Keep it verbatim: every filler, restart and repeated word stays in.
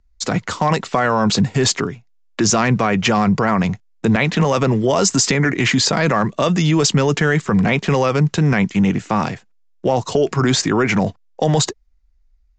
iconic firearms in history. Designed by John Browning, the nineteen eleven was the standard issue sidearm of the U S military from nineteen eleven to nineteen eighty-five. While Colt produced the original, almost